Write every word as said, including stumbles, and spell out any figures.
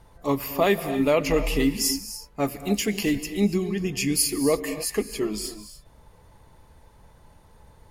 of five larger caves have intricate Hindu religious rock sculptures.